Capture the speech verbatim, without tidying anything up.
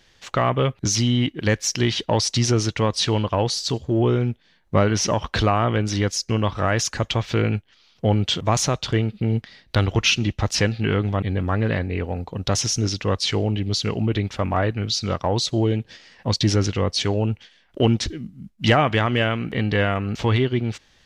Aufgabe, sie letztlich aus dieser Situation rauszuholen, weil es auch klar, wenn sie jetzt nur noch Reis, Kartoffeln und Wasser trinken, dann rutschen die Patienten irgendwann in eine Mangelernährung. Und das ist eine Situation, die müssen wir unbedingt vermeiden, wir müssen da rausholen aus dieser Situation. Und ja, wir haben ja in der vorherigen